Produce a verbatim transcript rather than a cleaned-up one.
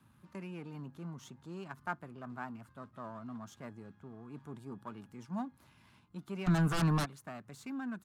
Η ελληνική μουσική, αυτά περιλαμβάνει αυτό το νομοσχέδιο του Υπουργείου Πολιτισμού. Η κυρία Μενδώνη μάλιστα επεσήμανε ότι